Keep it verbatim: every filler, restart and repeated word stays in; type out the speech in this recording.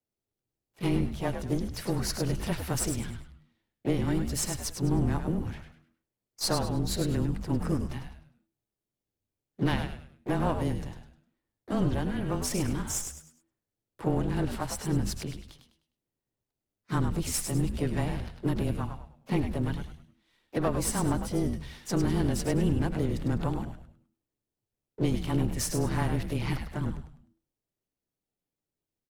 Tänk att vi två skulle träffas igen. Vi har inte setts på många år, sa hon så lugnt hon kunde. Nej, det har vi inte. Undrar när det var senast. Paul höll fast hennes blick. Han visste mycket väl när det var, tänkte Marie. Det var vid samma tid som när hennes väninna blivit med barn. Vi kan inte stå här ute i hettan.